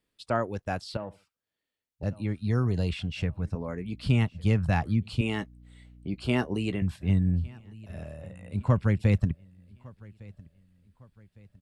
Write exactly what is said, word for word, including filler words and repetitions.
start with that self, that your your relationship with the Lord. If you can't give that, you can't you can't lead in in uh, incorporate faith and incorporate faith and incorporate faith.